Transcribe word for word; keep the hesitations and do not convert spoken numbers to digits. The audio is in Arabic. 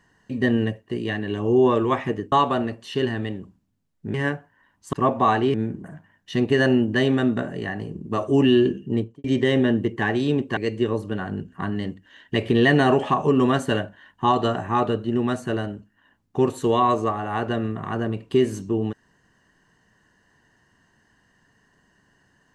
جدا انك ت- يعني لو هو الواحد صعبة انك تشيلها منه منها تربى عليه. عشان كده أنا دايما ب... يعني بقول نبتدي دايما بالتعليم، الحاجات دي غصب عن عننا. لكن لا انا اروح اقول له مثلا هقعد هقعد اديله مثلا كورس وعظ على عدم عدم الكذب